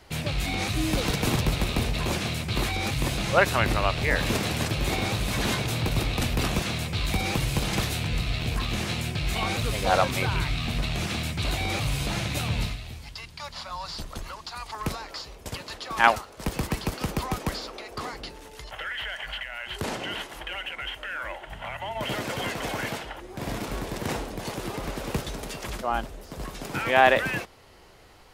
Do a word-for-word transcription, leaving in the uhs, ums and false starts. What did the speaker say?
Well, they're coming from up here. They got him, maybe. You did good, fellas, but no time for relaxing. Get the job done. You're making good progress, so get cracking. Thirty seconds, guys. Just dodging a sparrow. I'm almost at the waypoint. Come on. We got it.